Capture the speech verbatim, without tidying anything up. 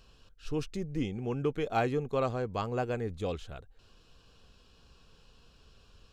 ষষ্ঠীর দিন মণ্ডপে আয়োজন করা হয় বাংলা গানের জলসার